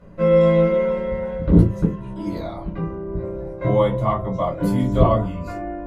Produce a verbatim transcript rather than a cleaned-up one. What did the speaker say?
Yeah. Boy, talk about two doggies